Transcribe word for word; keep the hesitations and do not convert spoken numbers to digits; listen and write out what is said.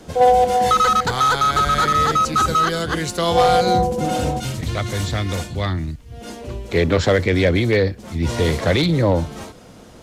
Ay, chiste no había de Cristóbal. Está pensando Juan, que no sabe qué día vive, y dice, cariño,